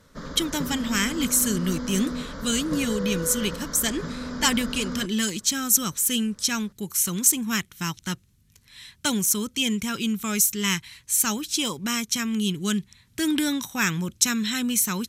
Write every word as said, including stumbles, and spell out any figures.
Trung tâm văn hóa lịch sử nổi tiếng với nhiều điểm du lịch hấp dẫn, tạo điều kiện thuận lợi cho du học sinh trong cuộc sống sinh hoạt và học tập. Tổng số tiền theo invoice là sáu triệu ba trăm nghìn won, tương đương khoảng một trăm hai mươi sáu